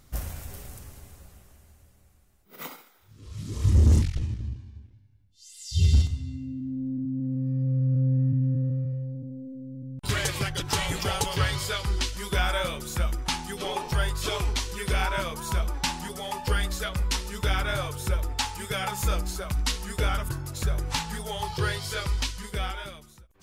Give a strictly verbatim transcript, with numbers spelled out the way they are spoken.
Suck something, you gotta f something. You won't drink something, you gotta up something.